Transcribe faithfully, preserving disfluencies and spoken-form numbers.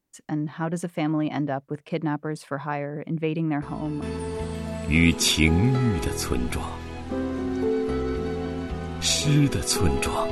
And how does a family end up with kidnappers for hire invading their home? 与情欲的村庄，诗的村庄。